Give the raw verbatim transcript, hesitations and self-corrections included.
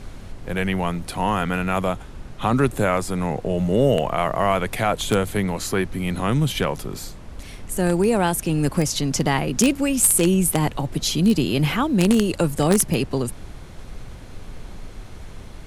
at any one time, and another one hundred thousand or, or more are, are either couch surfing or sleeping in homeless shelters. So we are asking the question today, did we seize that opportunity, and how many of those people have